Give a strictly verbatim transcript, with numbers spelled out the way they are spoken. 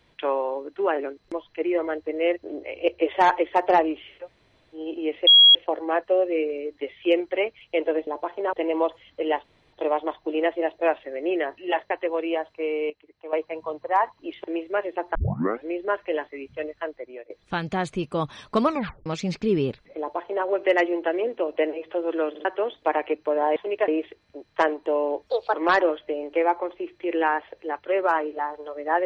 dual. Hemos querido mantener esa, esa tradición y, y ese formato de, de siempre. Entonces, en la página tenemos las pruebas masculinas y las pruebas femeninas. Las categorías que, que vais a encontrar y son mismas, exactamente las mismas que en las ediciones anteriores. Fantástico. ¿Cómo nos podemos inscribir? En la página web del Ayuntamiento tenéis todos los datos para que podáis únicamente tanto informaros de en qué va a consistir las, la prueba y las novedades